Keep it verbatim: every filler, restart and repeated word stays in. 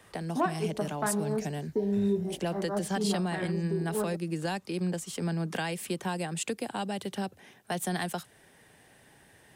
dann noch mehr hätte rausholen können. Ich glaube, das, das hatte ich ja mal in einer Folge gesagt, eben, dass ich immer nur drei, vier Tage am Stück gearbeitet habe, weil es dann einfach